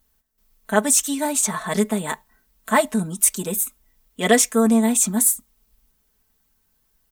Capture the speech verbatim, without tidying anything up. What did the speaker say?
株式会社春田屋、海藤美月です。よろしくお願いします。